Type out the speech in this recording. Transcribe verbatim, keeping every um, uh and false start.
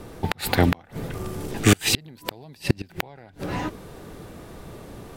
Пустой бар. За соседним столом сидит пара